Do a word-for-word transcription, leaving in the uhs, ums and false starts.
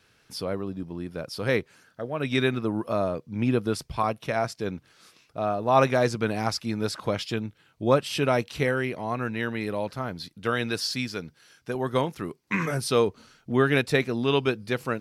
So I really do believe that. So, hey, I want to get into the uh, meat of this podcast. And uh, a lot of guys have been asking this question: what should I carry on or near me at all times during this season that we're going through? And so we're going to take a little bit different